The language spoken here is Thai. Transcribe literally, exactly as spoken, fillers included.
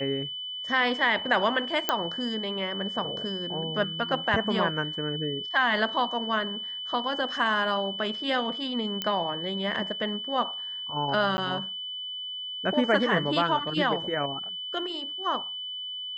ใช่ใช่แต่ว่ามันแค่สองคืนเองไงมันสอโอ้งคืนอ๋อแบบแล้วก็มันแค่ประแป๊บเดียวมาณนั้นใช่ไหมพี่ใช่แล้วพอกลางวันเขาก็จะพาเราไปเที่ยวที่หนึ่งก่อนอะไรเงี้ยอาจจะเป็นพวกอ๋อเอ่อแล้วพวกพี่ไปที่ไหนสถานที่มาบ้างอะตอนที่ท่องเที่ยวไปเที่ยวอะก็มีพวก